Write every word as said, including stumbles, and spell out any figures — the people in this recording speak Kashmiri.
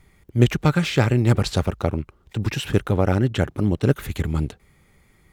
مےٚ چُھ پگہہ شہرٕ نٮ۪بر سفر کرُن تہٕ بہٕ چُھس فرقہٕ وارانہٕ جھڑپن متعلق فکر مند ۔